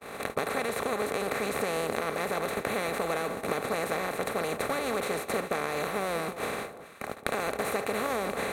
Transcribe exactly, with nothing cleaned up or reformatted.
my credit score was increasing um, as I was preparing for what I, my plans I have for twenty twenty, which is to buy a home, uh, a second home.